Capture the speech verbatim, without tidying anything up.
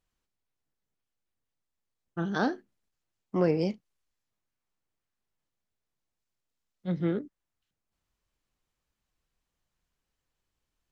Ajá, muy bien. Ujú.